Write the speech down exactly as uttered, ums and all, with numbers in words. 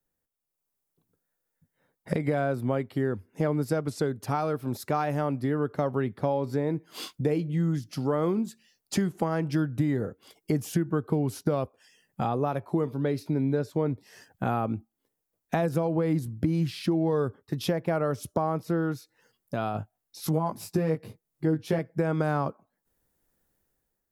Hey guys, Mike here. Hey, on this episode, Tyler from Skyhound Deer Recovery calls in. They use drones to find your deer. It's super cool stuff. Uh, a lot of cool information in this one. Um, as always, be sure to check out our sponsors, uh, Swamp Stick. Go check them out.